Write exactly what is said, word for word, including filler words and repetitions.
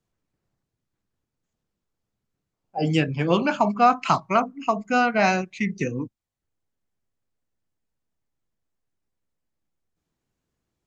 Tại nhìn hiệu ứng nó không có thật lắm, nó không có ra phim truyện.